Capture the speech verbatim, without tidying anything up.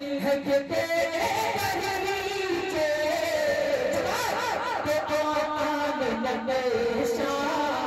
है